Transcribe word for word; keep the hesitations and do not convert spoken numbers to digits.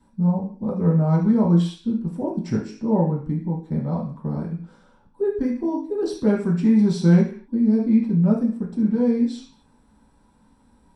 No, Mother and I, we always stood before the church door when people came out and cried, "Good people, give us bread for Jesus' sake. We have eaten nothing for two days."